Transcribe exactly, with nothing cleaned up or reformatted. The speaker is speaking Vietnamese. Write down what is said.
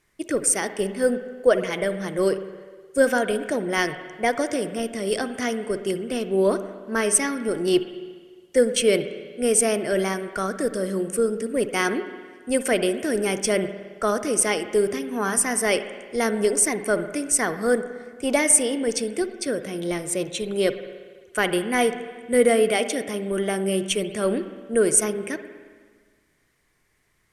thuộc xã Kiến Hưng, quận Hà Đông, Hà Nội. Vừa vào đến cổng làng đã có thể nghe thấy âm thanh của tiếng đe búa, mài dao nhộn nhịp. Tương truyền, nghề rèn ở làng có từ thời Hùng Vương thứ mười tám, nhưng phải đến thời nhà Trần có thầy dạy từ Thanh Hóa ra dạy làm những sản phẩm tinh xảo hơn thì đa sĩ mới chính thức trở thành làng rèn chuyên nghiệp. Và đến nay, nơi đây đã trở thành một làng nghề truyền thống nổi danh khắp